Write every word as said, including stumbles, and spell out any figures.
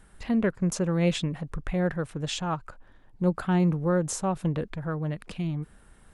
Tender consideration had prepared her for the shock. No kind word softened it to her when it came.